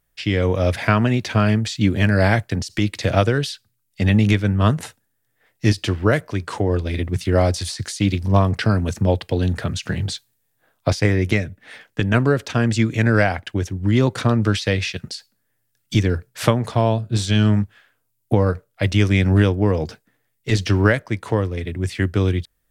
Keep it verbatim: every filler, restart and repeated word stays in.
ratio of how many times you interact and speak to others in any given month is directly correlated with your odds of succeeding long-term with multiple income streams. I'll say it again. The number of times you interact with real conversations, either phone call, Zoom, or ideally in real world, is directly correlated with your ability